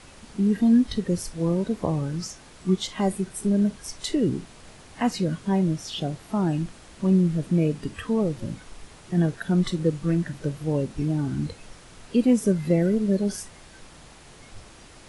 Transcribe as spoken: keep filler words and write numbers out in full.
even to this world of ours, which has its limits too, as your Highness shall find when you have made the tour of it, and are come to the brink of the void beyond. It is a very little